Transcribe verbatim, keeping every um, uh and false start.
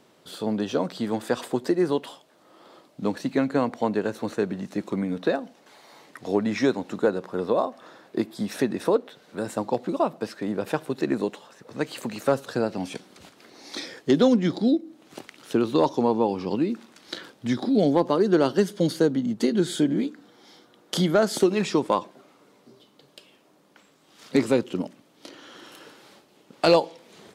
Ce sont des gens qui vont faire fauter les autres. Donc si quelqu'un prend des responsabilités communautaires, religieuses en tout cas d'après le Zohar, et qui fait des fautes, ben c'est encore plus grave, parce qu'il va faire fauter les autres. C'est pour ça qu'il faut qu'il fasse très attention. Et donc du coup, c'est le Zohar qu'on va voir aujourd'hui, du coup on va parler de la responsabilité de celui qui va sonner le chauffard. Exactement. Alors,